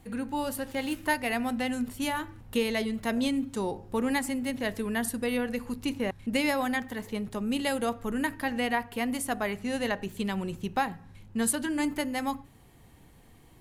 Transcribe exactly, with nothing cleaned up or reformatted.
El Grupo Socialista queremos denunciar que el Ayuntamiento, por una sentencia del Tribunal Superior de Justicia, debe abonar trescientos mil euros por unas calderas que han desaparecido de la piscina municipal. Nosotros no entendemos